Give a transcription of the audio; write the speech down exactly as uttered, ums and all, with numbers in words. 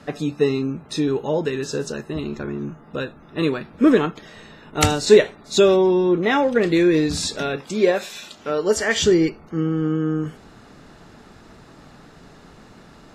key thing to all data sets, I think. I mean, but anyway, moving on. Uh, so yeah, so now what we're going to do is uh, D F. Uh, let's actually... Um,